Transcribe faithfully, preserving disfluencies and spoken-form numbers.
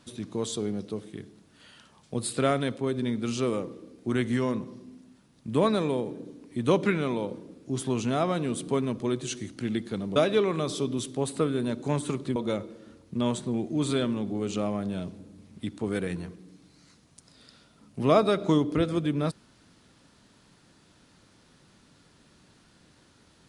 Kosova i Metohije od strane pojedinih država u regionu donelo i doprinelo usložnjavanju spoljnopolitičkih prilika na Balkanu. Udaljilo nas od uspostavljanja konstruktivnog na osnovu uzajamnog uvažavanja i poverenja. Vlada koju predvodim